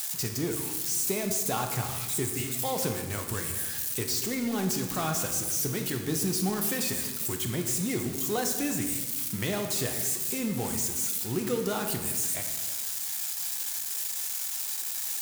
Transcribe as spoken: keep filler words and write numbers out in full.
To do, Stamps dot com is the ultimate no-brainer. It streamlines your processes to make your business more efficient, which makes you less busy. Mail checks, invoices, legal documents,